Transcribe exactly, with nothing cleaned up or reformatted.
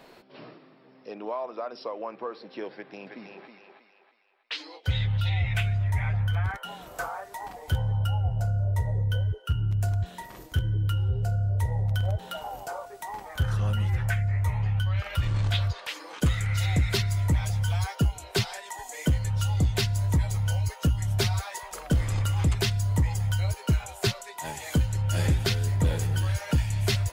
In New Orleans, I just saw one person kill fifteen people.